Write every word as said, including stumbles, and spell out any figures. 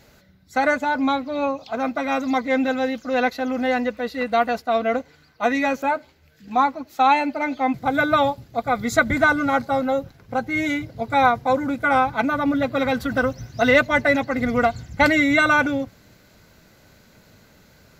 సరే సార్ మాకు అదంతా కాదు, మాకేం తెలియదు, ఇప్పుడు ఎలక్షన్లు ఉన్నాయి అని చెప్పేసి దాటేస్తా ఉన్నాడు. అది కాదు సార్, మాకు సాయంత్రం పల్లెల్లో ఒక విష బీజాలు నాటుతా ఉన్నారు. ప్రతి ఒక పౌరుడు ఇక్కడ అన్నదమ్ములు లెక్కలు కలిసి ఉంటారు, వాళ్ళు ఏ పార్టీ అయినప్పటికీ కూడా. కానీ ఇవాళ